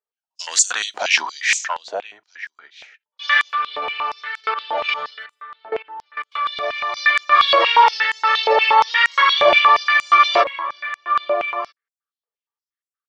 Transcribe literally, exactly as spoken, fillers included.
آذر پژوهش آذر پژوهش